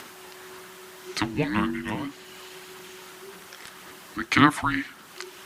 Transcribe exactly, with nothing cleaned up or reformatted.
The one ninety-nine. The Carefree.